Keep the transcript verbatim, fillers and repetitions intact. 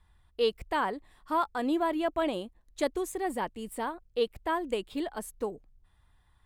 एकताल हा अनिवार्यपणे चतुस्र जातीचा एकताल देखील असतो.